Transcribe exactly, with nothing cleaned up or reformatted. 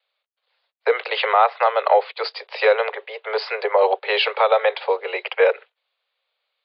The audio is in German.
Sämtliche Maßnahmen auf justiziellem Gebiet müssen dem Europäischen Parlament vorgelegt werden.